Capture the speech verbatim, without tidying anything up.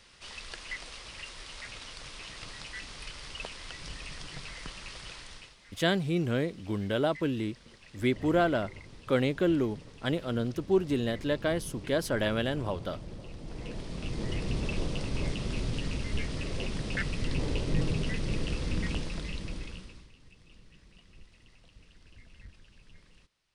थंयच्यान ही न्हंय गुंडलापल्ली, वेपुराला, कणेकल्लू आनी अनंतपूर जिल्ल्यांतल्या कांय सुक्या सड्यांवेल्यान व्हांवता.